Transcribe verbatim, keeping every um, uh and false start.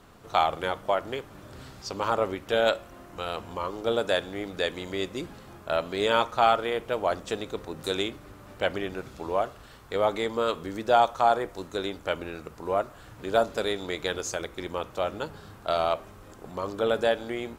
කාරණයක් වන්නේ සමහර විට මංගල දැන්වීම් දැමීමේදී මේ ආකාරයට වංචනික පුද්ගලයන් පැමිණෙන්නට පුළුවන්. ඒ වගේම විවිධාකාරයේ පුද්ගලයන් පැමිණෙන්නට පුළුවන්. නිරන්තරයෙන් මේ ගැන සැලකිලිමත් වන්න. මංගල දැන්වීම්